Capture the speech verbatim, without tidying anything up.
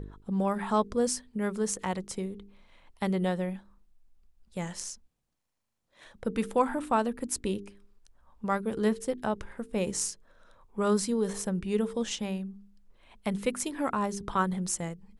a more helpless, nerveless attitude, and another, yes. But before her father could speak, Margaret lifted up her face, rosy with some beautiful shame, and fixing her eyes upon him said,